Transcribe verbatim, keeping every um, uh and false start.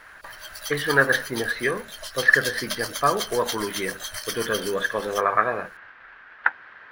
És una destinació pels que desitgen pau o apologia, o totes dues coses a la vegada.